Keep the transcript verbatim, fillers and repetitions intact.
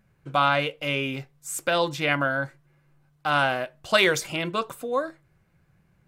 by a Spelljammer uh, player's handbook for.